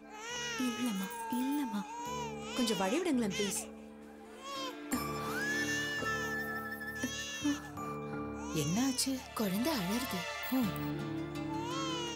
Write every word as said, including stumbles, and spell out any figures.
இல்லம்மா இல்லம்மா, கொஞ்சம் வழி விடுங்களேன் ப்ளீஸ். என்னாச்சு? குழந்தை அழறது.